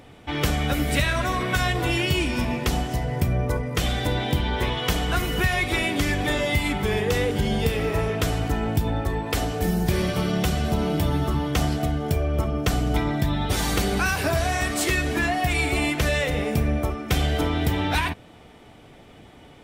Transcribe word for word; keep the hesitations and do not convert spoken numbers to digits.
I'm down on my knees. I'm begging you, baby, yeah. I hurt you, baby. I